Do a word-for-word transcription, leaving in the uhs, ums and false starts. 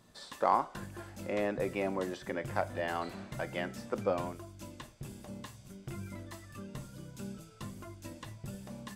stock. And again, we're just going to cut down against the bone.